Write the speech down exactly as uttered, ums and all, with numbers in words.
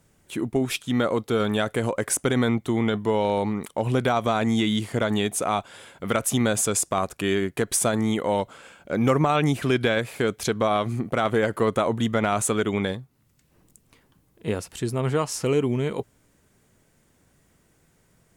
Či upouštíme od nějakého experimentu nebo ohledávání jejich hranic a vracíme se zpátky ke psaní o normálních lidech, třeba právě jako ta oblíbená Sally Rooney? Já se přiznám, že já Sally Rooney